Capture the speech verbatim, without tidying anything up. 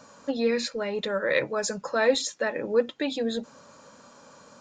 Years later it was enclosed that it would be usable.